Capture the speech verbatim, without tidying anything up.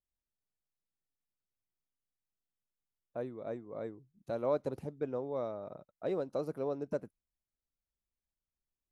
ايوه ايوه ايوه، انت لو انت بتحب ان هو، ايوه انت قصدك اللي هو ان انت تت...